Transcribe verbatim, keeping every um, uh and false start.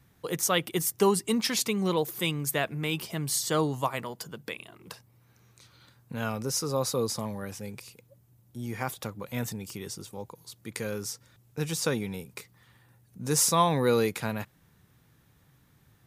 It's like it's those interesting little things that make him so vital to the band. Now, this is also a song where I think you have to talk about Anthony Kiedis' vocals because they're just so unique. This song really kind of